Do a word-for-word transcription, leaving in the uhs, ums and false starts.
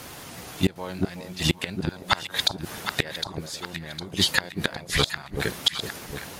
Wir wollen einen intelligenteren Pakt, der der Kommission mehr Möglichkeiten der Einflussnahme gibt.